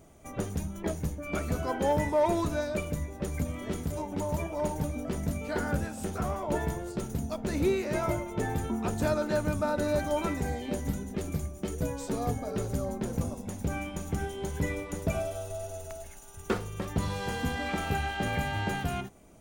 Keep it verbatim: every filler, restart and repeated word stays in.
Here come old Moses, old Moses, carrying his stones up the hill. I'm telling everybody they're gonna need somebody on their own.